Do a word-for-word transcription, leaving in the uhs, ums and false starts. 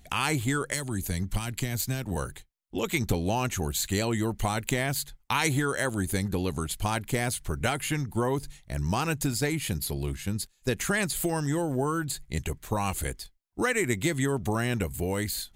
I Hear Everything Podcast Network. Looking to launch or scale your podcast? I Hear Everything delivers podcast production, growth, and monetization solutions that transform your words into profit. Ready to give your brand a voice?